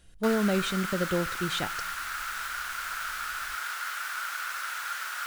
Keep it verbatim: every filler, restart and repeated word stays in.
Royal motioned for the door to be shut.